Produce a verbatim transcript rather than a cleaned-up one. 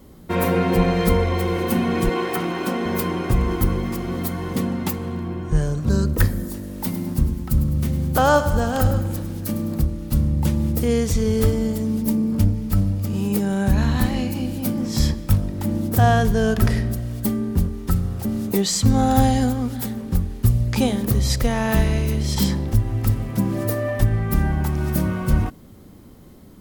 The look of love is in your eyes. A look your smile can't disguise.